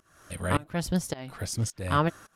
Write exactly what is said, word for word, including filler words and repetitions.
right? On Christmas Day. Christmas Day. Um,